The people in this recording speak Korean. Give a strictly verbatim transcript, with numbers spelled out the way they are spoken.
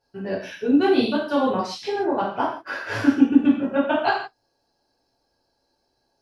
근데 은근히 이것저것 막 시키는 것 같다?